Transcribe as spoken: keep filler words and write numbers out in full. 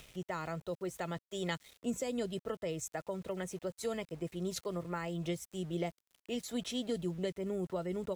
di Taranto questa mattina in segno di protesta contro una situazione che definiscono ormai ingestibile. Il suicidio di un detenuto avvenuto